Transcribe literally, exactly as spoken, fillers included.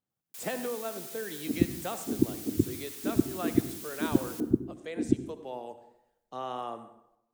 ten to eleven thirty, you get Dustin Likens. So you get Dusty Likens for an hour of fantasy football. Um,